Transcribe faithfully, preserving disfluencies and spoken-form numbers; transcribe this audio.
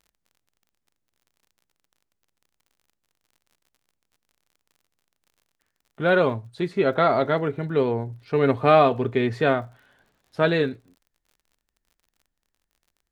Claro, sí, sí, acá, acá por ejemplo, yo me enojaba porque decía, salen,